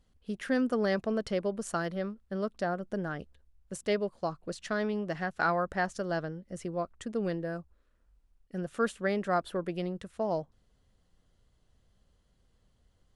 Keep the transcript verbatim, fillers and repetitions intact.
He trimmed the lamp on the table beside him and looked out at the night. The stable clock was chiming the half hour past eleven as he walked to the window, and the first raindrops were beginning to fall.